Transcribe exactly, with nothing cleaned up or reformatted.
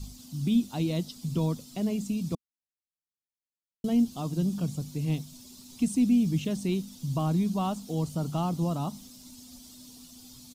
B I H dot N I C dot online आवेदन कर सकते हैं। किसी भी विषय से बारहवीं पास और सरकार द्वारा